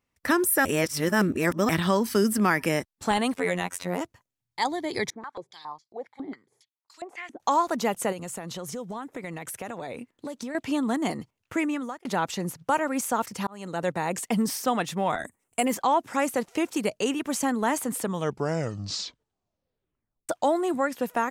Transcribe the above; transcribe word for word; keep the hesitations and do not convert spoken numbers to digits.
Come say it to them at Whole Foods Market. Planning for your next trip? Elevate your travel style with Quince. Quince has all the jet-setting essentials you'll want for your next getaway, like European linen, premium luggage options, buttery soft Italian leather bags, and so much more. And is all priced at fifty to eighty percent less than similar brands. It only works with factories